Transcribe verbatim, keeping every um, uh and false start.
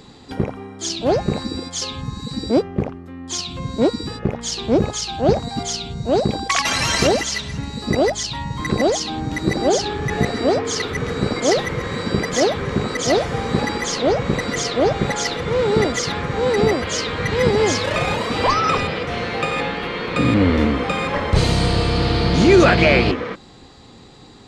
You again!